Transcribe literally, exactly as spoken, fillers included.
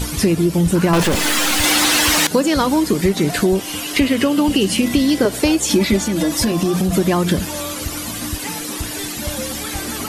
最低工资标准。国际劳工组织指出，这是中东地区第一个非歧视性的最低工资标准。